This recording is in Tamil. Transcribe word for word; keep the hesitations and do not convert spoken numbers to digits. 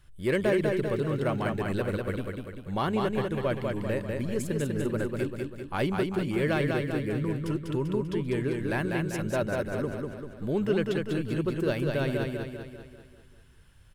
இரண்டாயிரத்து பதினொன்றாம் ஆண்டு நிலவரப்படி மாநில கட்டுப்பாட்டில் உள்ள பிஎஸ்என்எல் நிறுவனத்தில் ஐம்பத்து ஏழாயிரத்து எண்ணூற்று தொண்ணூற்று ஏழு லேண்ட்லைன் சந்தாதாரர்களும் மூன்று லட்சத்து இருபத்து ஐந்தாயிரம்